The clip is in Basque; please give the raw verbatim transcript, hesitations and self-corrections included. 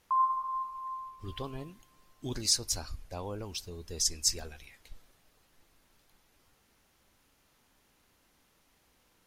Plutonen ur izotza dagoela uste dute zientzialariek.